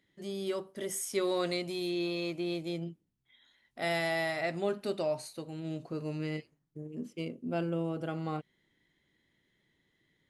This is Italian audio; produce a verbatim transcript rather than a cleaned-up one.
di oppressione, di, di- di- è, è molto tosto comunque come sì, bello drammatico.